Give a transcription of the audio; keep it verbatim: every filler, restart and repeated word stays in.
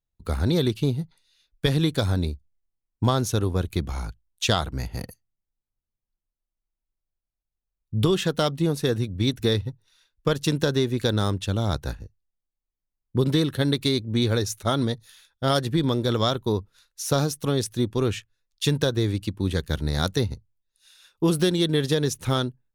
کہانیاں لکھی ہیں۔ پہلی کہانی مانسروور کے بھاگ چار میں ہے۔ دو شتابدیوں سے ادھک بیت گئے ہیں، پر چنتا دیوی کا نام چلا آتا ہے۔ بندیل کھنڈ کے ایک بیہڑ استھان میں آج بھی منگلوار کو سہستروں استری پرش چنتا دیوی کی پوجا کرنے آتے ہیں۔ اس دن یہ نرجن استھان